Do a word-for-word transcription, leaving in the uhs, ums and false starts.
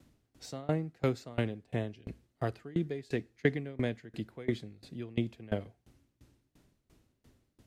Sine, cosine, and tangent are three basic trigonometric equations you'll need to know.